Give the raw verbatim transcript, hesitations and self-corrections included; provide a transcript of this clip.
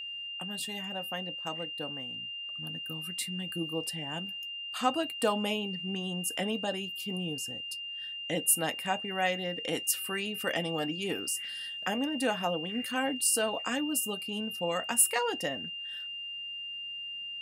I'm going to show you how to find a public domain. I'm going to go over to my Google tab. Public domain means anybody can use it. It's not copyrighted. It's free for anyone to use. I'm going to do a Halloween card, so I was looking for a skeleton.